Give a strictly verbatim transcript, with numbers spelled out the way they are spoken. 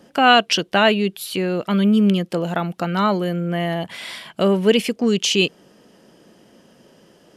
читають анонімні телеграм-канали, не верифікуючи